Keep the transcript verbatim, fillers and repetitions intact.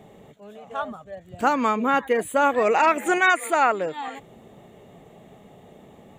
Tamam. Tamam hadi sağ ol. Ağzına sağlık.